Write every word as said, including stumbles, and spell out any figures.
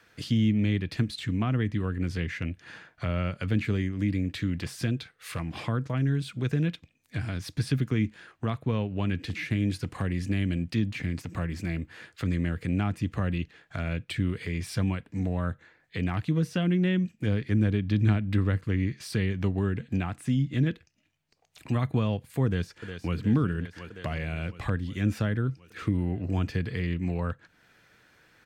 He made attempts to moderate the organization, uh, eventually leading to dissent from hardliners within it. Uh, specifically, Rockwell wanted to change the party's name and did change the party's name from the American Nazi Party uh, to a somewhat more innocuous sounding name uh, in that it did not directly say the word Nazi in it. Rockwell, for this, was murdered by a party insider who wanted a more